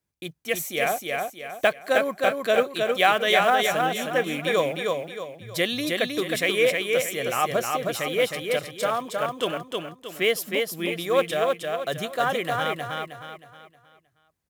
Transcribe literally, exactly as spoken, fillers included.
इत्यस्य टक्करु टक्करु इत्यादयः सङ्गीतवीडियो जल्लीकट्टुविषये तस्य लाभस्य विषये च चर्चां कर्तुं फेस्बुक् वीडियो च अधिकारिणः